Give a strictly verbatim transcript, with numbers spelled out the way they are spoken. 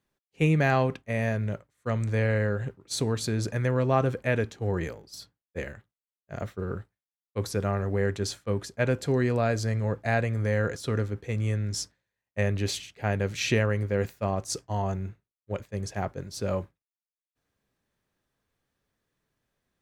came out and from their sources, and there were a lot of editorials there. Uh, for folks that aren't aware, just folks editorializing or adding their sort of opinions and just kind of sharing their thoughts on what things happen. So